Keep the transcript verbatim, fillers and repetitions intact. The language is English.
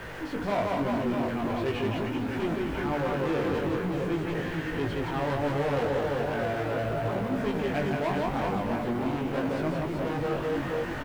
It's a cost. Conversation between power is power of all. I think it has lost power.